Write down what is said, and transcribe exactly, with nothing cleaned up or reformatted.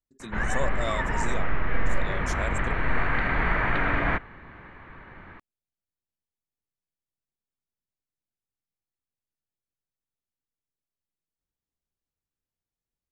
المخ- فظيعه. آه، مش عارف كده.